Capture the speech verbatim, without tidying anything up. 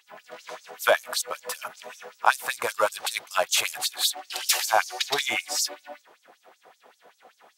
Thanks, but uh, I think I'd rather take my chances. Uh, please.